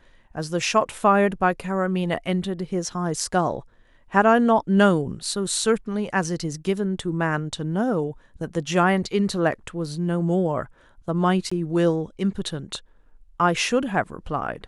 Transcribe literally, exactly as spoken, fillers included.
as the shot fired by Karamina entered his high skull, had I not known, so certainly as it is given to man to know, that the giant intellect was no more, the mighty will impotent, I should have replied,